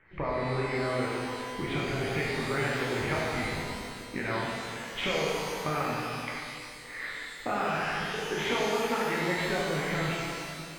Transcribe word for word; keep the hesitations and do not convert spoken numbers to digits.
Probably, you know, that we sometimes take for granted that we help people, you know. So, um, uh, so let's not get mixed up when it comes